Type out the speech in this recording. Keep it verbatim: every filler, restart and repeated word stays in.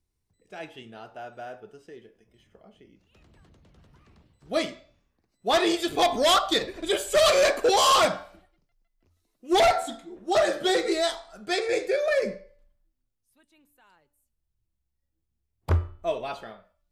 It's actually not that bad, but the Sage, I think, is trashy. Wait! Why did he just pop Rocket? I just saw it at quad! What? What is Baby Baby doing? Switching sides. Oh, last round.